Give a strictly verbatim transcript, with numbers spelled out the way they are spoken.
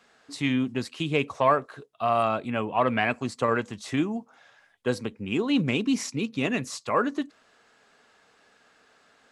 to does Kihei Clark, uh, you know, automatically start at the two? Does McNeely maybe sneak in and start at the?